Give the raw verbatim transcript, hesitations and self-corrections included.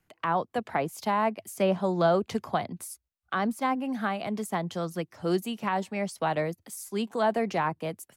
without the price tag, say hello to Quince. I'm snagging high-end essentials like cozy cashmere sweaters, sleek leather jackets,